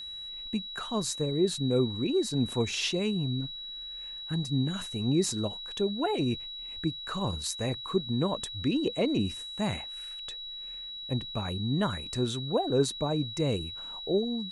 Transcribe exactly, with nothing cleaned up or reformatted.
because there is no reason for shame, and nothing is locked away, because there could not be any theft. And by night as well as by day, all